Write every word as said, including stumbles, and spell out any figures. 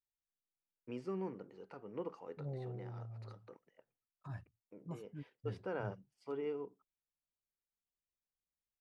水を飲んだんですよ。多分喉乾いたんでしょうね、あ暑かっおお。たので。はい。ま、そで、れでそしたら、うん。それを